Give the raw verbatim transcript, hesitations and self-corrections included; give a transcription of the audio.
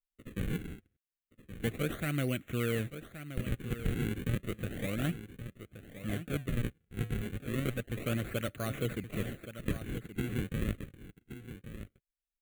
The first time I went through, first time I went through the persona, the method, the persona setup process, it just set up process.